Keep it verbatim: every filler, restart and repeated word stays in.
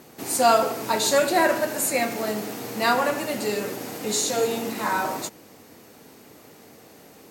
So I showed you how to put the sample in. Now what I'm going to do is show you how to